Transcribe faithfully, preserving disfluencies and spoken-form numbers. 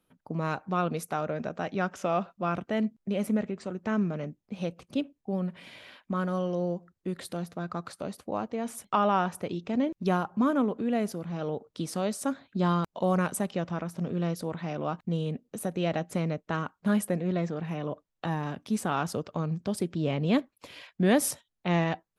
kun mä valmistauduin tätä jaksoa varten, niin esimerkiksi oli tämmöinen hetki, kun mä oon ollut yksitoista- vai kaksitoistavuotias ala-asteikäinen, ja mä oon ollut yleisurheilukisoissa, ja Oona, säkin oot harrastanut yleisurheilua, niin sä tiedät sen, että naisten yleisurheilu ää, kisa-asut on tosi pieniä. Myös ää,